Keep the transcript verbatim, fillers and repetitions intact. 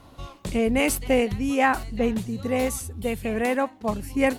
en este día veintitrés de febrero. Por cierto,